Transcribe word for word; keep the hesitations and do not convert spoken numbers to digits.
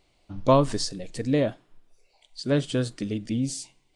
above the selected layer. So let's just delete these